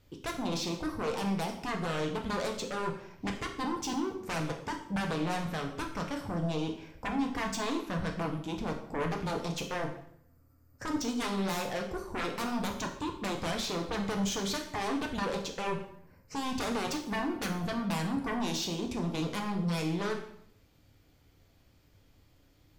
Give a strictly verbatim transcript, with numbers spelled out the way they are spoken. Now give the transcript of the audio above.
Các nghị sĩ Quốc hội Anh đã kêu gọi W H O lập tức đính chính và lập tắc đưa Đài Loan vào tất cả các hội nghị cũng như cơ chế và hoạt động kỹ thuật của W H O. Không chỉ dừng lại ở Quốc hội Anh đã trực tiếp bày tỏ sự quan tâm sâu sắc tới W H O. Khi trả lời chất vấn bằng văn bản của nghị sĩ Thượng viện Anh ngài Lord